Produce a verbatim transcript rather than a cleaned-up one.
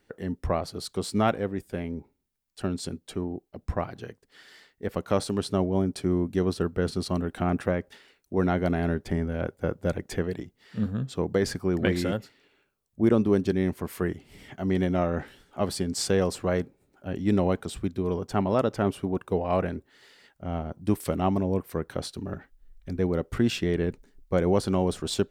in process, because not everything turns into a project. If a customer's not willing to give us their business under contract, we're not going to entertain that that that activity. Mm-hmm. So basically, Makes we sense. we don't do engineering for free. I mean, in our obviously in sales, right? Uh, you know it because we do it all the time. A lot of times we would go out and uh, do phenomenal work for a customer, and they would appreciate it, but it wasn't always reciprocated.